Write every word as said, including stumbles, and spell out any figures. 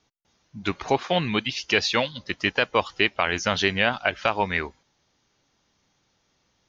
De profondes modifications ont été apportées par les ingénieurs Alfa Romeo.